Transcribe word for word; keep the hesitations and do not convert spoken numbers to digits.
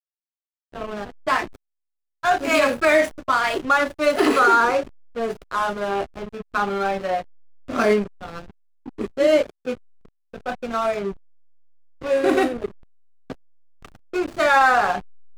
So, uh, start. Okay. Your first fight. My first fight, because I'm a, a newcomer on the orange song. The, it's the fucking orange. Boom. Pizza.